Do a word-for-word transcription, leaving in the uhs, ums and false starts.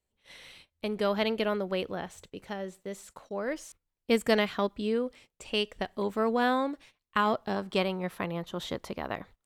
and go ahead and get on the wait list, because this course is going to help you take the overwhelm out of getting your financial shit together.